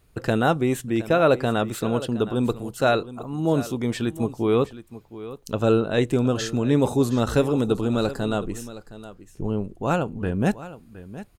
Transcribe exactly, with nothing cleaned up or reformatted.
הקנאביס, בעיקר על הקנאביס, למרות שמדברים בקבוצה על המון סוגים של התמכרויות, אבל הייתי אומר שמונים אחוז מהחבר'ה מדברים על הקנאביס. אומרים, וואלה, באמת?